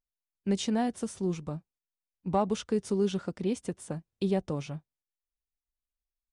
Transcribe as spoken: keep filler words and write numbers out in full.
Начинается служба. Бабушка и Цулыжиха крестятся, и я тоже.